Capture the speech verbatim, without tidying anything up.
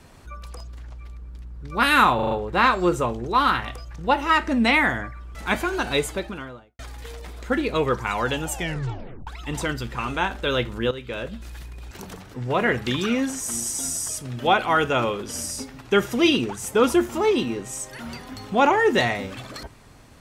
Wow, that was a lot. What happened there? I found that Ice Pikmin are like pretty overpowered in this game. In terms of combat, they're like really good. What are these? What are those? They're fleas. Those are fleas. What are they?